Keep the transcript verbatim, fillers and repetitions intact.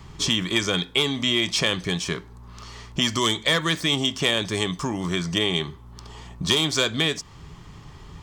achieve is an N B A championship. He's doing everything he can to improve his game. James admits